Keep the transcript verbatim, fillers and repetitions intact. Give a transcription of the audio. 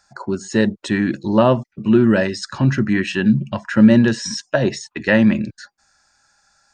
was said to love Blu-ray's contribution of tremendous space to gaming.